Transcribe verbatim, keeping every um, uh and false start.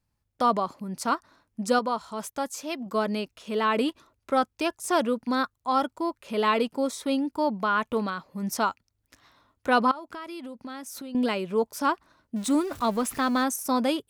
तब हुन्छ जब हस्तक्षेप गर्ने खेलाडी प्रत्यक्ष रूपमा अर्को खेलाडीको स्विङको बाटोमा हुन्छ, प्रभावकारी रूपमा स्विङलाई रोक्छ, जुन अवस्थामा सधैँ